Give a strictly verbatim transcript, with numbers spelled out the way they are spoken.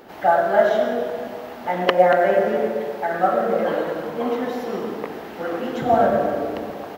God bless you, and may Our Lady, our Mother Mary, intercede for each one of you